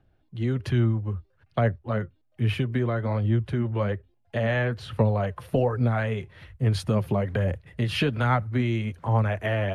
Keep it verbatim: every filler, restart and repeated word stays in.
YouTube, like like it should be like on YouTube, like ads for like Fortnite and stuff like that. It should not be on an ad.